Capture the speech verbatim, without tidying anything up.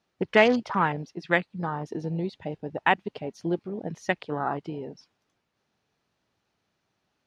The "Daily Times" is recognized as a newspaper that advocates liberal and secular ideas.